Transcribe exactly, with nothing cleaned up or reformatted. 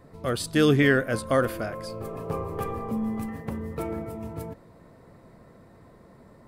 are still here as artifacts.